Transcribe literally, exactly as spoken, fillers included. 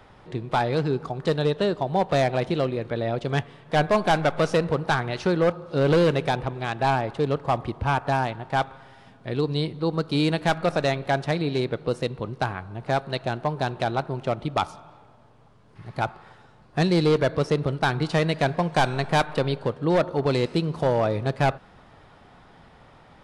ถึงไปก็คือของเจเนเรเตอร์ของหม้อแปลงอะไรที่เราเรียนไปแล้วใช่ไหมการป้องกันแบบเปอร์เซ็นต์ผลต่างเนี่ยช่วยลดเออร์เลอร์ในการทำงานได้ช่วยลดความผิดพลาดได้นะครับในรูปนี้รูปเมื่อกี้นะครับก็แสดงการใช้รีเลย์แบบเปอร์เซ็นต์ผลต่างนะครับในการป้องกันการลัดวงจรที่บัสนะครับอันรีเลย์แบบเปอร์เซ็นต์ผลต่างที่ใช้ในการป้องกันนะครับจะมีขดลวด Operating Coil นะครับ